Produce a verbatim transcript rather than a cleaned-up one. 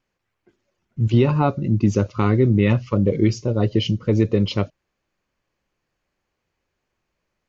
Wir haben in dieser Frage mehr von der österreichischen Präsidentschaft.